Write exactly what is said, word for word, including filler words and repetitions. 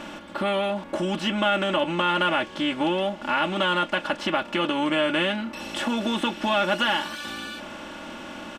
그 고집 많은 엄마 하나 맡기고 아무나 하나 딱 같이 맡겨 놓으면은 초고속 부하 가자.